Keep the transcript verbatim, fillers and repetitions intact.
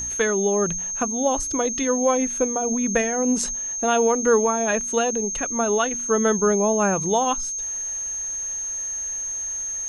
fair lord, have lost my dear wife and my wee bairns, and I wonder why I fled and kept my life, remembering all I have lost.